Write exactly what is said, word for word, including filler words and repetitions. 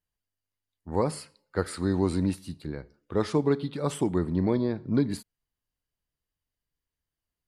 Вас, как своего заместителя, прошу обратить особое внимание на дисциплину.